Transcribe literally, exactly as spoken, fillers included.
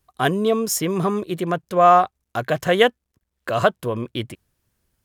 अन्यं सिंहम् इति मत्वा अकथयत् कः त्वम् इति ।